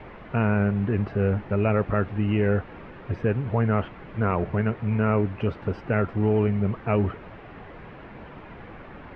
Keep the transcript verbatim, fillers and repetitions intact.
and into the latter part of the year, I said, why not now? Why not now just to start rolling them out